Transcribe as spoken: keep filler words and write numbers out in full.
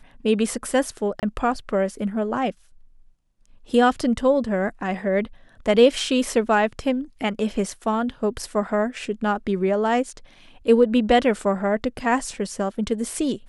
may be successful and prosperous in her life. He often told her, I heard, that if she survived him and if his fond hopes for her should not be realized, it would be better for her to cast herself into the sea.